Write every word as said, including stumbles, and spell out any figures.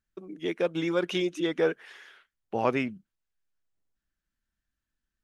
ये कर, लीवर खींच, ये कर, बहुत ही